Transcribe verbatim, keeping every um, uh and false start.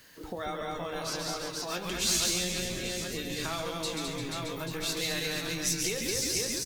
pour out upon us understanding and how to understand these gifts